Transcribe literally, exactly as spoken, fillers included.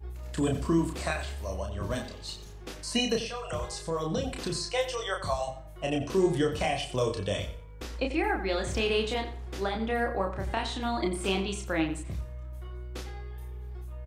to improve cash flow on your rentals. See the show notes for a link to schedule your call and improve your cash flow today. If you're a real estate agent, lender, or professional in Sandy Springs,